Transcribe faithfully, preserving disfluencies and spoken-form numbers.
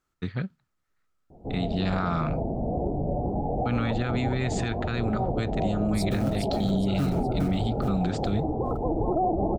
pareja. Ella, bueno, ella vive cerca de una juguetería muy grande aquí en, en México, donde estoy.